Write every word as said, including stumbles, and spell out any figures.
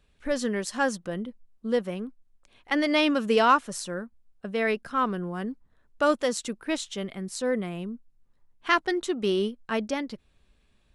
prisoner's husband, living, and the name of the officer, a very common one, both as to Christian and surname, happened to be identical.